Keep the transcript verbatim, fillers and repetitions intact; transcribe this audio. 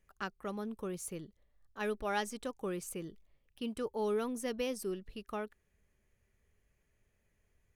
আক্ৰমণ কৰিছিল আৰু পৰাজিত কৰিছিল, কিন্তু ঔৰংজেবে জুলফিকৰ